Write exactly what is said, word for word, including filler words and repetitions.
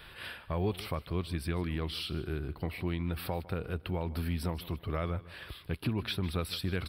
Há outros fatores, diz ele, e eles uh, confluem na falta atual de visão estruturada. Aquilo a que estamos a assistir é